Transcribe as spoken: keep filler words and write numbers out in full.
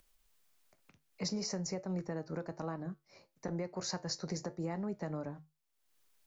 És llicenciat en literatura catalana i també ha cursat estudis de piano i tenora.